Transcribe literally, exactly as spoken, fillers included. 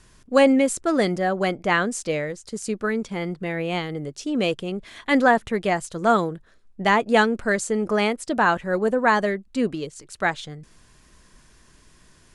When Miss Belinda went downstairs to superintend Marianne in the tea-making and left her guest alone, that young person glanced about her with a rather dubious expression.